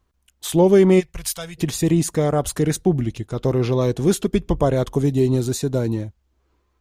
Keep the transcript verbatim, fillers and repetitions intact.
Слово имеет представитель Сирийской Арабской Республики, который желает выступить по порядку ведения заседания.